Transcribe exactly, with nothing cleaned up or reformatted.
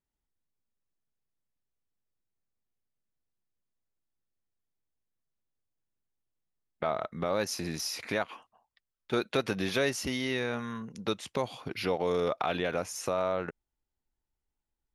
Bah, bah ouais, c'est c'est clair. Toi, toi, t'as déjà essayé euh, d'autres sports, genre euh, aller à la salle?